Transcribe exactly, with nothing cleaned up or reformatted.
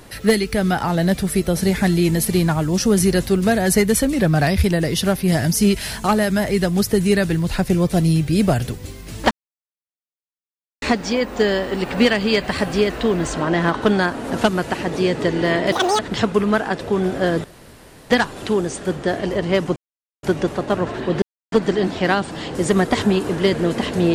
ذلك ما أعلنته في تصريح لنسرين علوش وزيرة المرأة سيدة سميرة مرعي خلال إشرافها أمس على مائدة مستديرة بالمتحف الوطني بباردو. التحديات الكبيرة هي تحديات تونس، معناها قلنا فما التحديات نحب المرأة تكون درع تونس ضد الإرهاب وضد التطرف وضد الانحراف، لازم تحمي بلادنا وتحمي